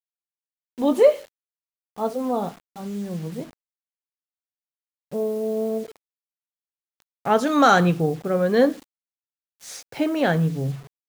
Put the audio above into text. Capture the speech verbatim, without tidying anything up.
뭐지? 아줌마 아니면 뭐지? 어... 아줌마 아니고 그러면은 템이 아니고